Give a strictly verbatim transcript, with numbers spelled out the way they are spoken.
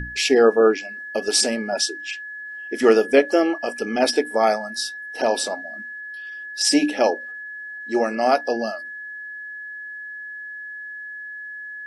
share version of the same message. If you're the victim of domestic violence, tell someone. Seek help. You are not alone.